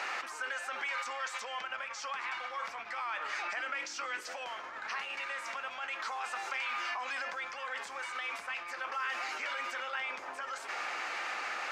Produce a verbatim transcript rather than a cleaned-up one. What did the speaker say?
Sinless and be a tourist to him, and to make sure I have a word from God, and to make sure it's for him. I ain't in this for the money, cause of fame, only to bring glory to his name. Sight to the blind, healing to the lame, tell the